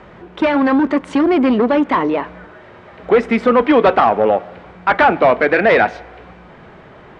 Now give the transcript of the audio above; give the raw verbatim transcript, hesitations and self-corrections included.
che è una mutazione dell'uva Italia. Questi sono più da tavolo, accanto a Pederneiras.